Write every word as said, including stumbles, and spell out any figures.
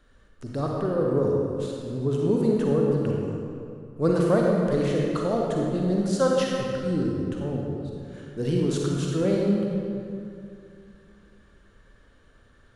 The doctor arose and was moving toward the door, when the frightened patient called to him in such appealing tones that he was constrained